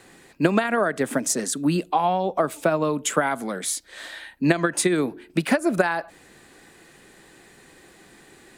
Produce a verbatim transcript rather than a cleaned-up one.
No matter our differences, we all are fellow travelers. Number two, because of that,